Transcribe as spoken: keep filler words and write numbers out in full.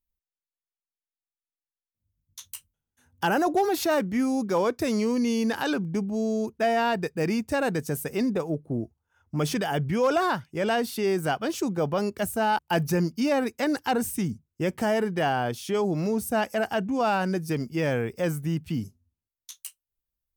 A ranar goma sha biyu ga watan Yuni na alif dubu ɗaya da ɗari tara da casa'in da uku, Moshood Abiola ya lashe zaɓen shugaban ƙasa a jam'iyyar N R C ya kayar da Shehu Musa 'Yar'aduwa na jam'iyyar S D P.